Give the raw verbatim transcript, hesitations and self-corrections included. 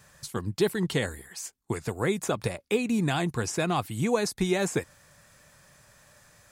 from different carriers with rates up to eighty-nine percent off U S P S and